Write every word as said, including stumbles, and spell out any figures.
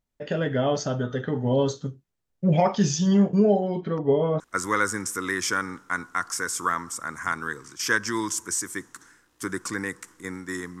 que é legal, sabe? Até que eu gosto. Um rockzinho, um ou outro eu gosto. As well as installation and access ramps and handrails. Schedule specific to the clinic in the